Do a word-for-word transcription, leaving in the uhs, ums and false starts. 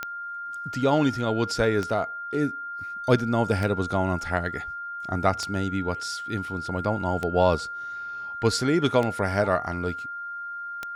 the only thing I would say is that it, I didn't know if the header was going on target, and that's maybe what's influenced them. I don't know if it was, but Saliba's going for a header, and like